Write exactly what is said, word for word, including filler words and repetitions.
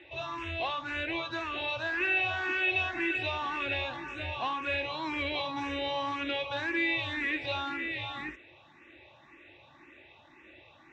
آبرو داره نمیذاره آبرومونو بریزن